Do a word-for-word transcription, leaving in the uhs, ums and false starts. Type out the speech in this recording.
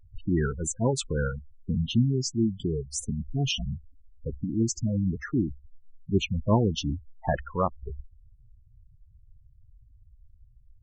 Here, as elsewhere, he ingeniously gives the impression that he is telling the truth which mythology had corrupted.